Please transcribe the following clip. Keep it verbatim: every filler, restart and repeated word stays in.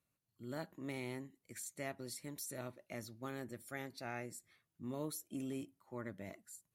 Luckman established himself as one of the franchise's most elite quarterbacks.